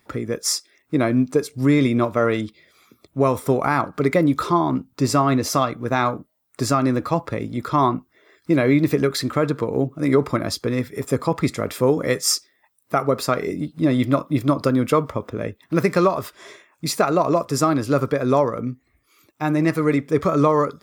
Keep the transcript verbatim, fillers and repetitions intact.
that's, you know, that's really not very well thought out. But again, you can't design a site without designing the copy. You can't, you know, even if it looks incredible, I think your point, Espen, if, if the copy's dreadful, it's that website, you know, you've not you've not done your job properly. And I think a lot of, you see that a lot, a lot of designers love a bit of lorem, and they never really, they put a lot,